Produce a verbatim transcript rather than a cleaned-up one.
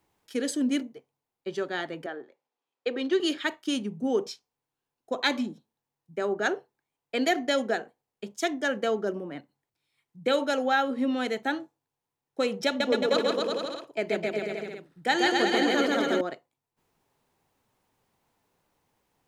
keresodirde e jogade galle eɓe jogi hakkeji gooti ko adi dewgal e nder dewgal e caggal dewgal mumen dewgal waawi himoyde tan koye jabbo e debbo galle ko dental tawore